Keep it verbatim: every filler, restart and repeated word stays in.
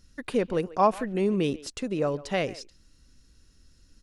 Kipling offered new meats to the old taste.